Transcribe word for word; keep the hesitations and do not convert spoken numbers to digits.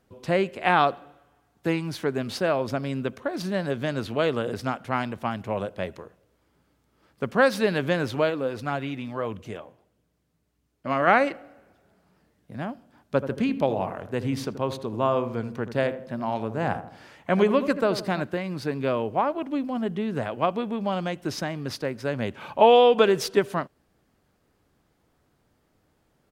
take out things for themselves. I mean, the president of Venezuela is not trying to find toilet paper. The president of Venezuela is not eating roadkill. Am I right? You know? But the people are, that he's supposed to love and protect and all of that. And we look at those kind of things and go, why would we want to do that? Why would we want to make the same mistakes they made? Oh, but it's different.